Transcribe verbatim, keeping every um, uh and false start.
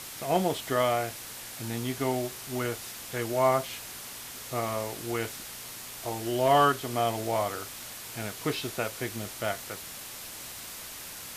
It's almost dry, and then you go with a wash uh, with a large amount of water, and it pushes that pigment back. That's